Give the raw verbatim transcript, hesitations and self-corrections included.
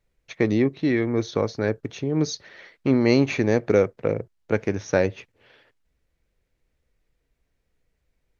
Acho que ali o que eu e meu sócio na época tínhamos em mente, né, para para para aquele site.